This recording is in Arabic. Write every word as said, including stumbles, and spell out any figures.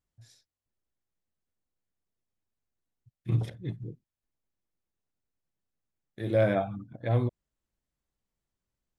لا يا عم، يا عم.